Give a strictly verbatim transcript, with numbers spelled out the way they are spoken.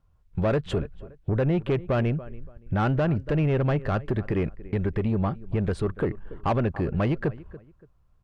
வரச் சொல், உடனே கேட்பானேன். நான் தான் இத்தனை நேரமாய் காத்திருக்கிறேன் என்று தெரியுமா என்ற சொற்கள் அவனுக்கு மயக்க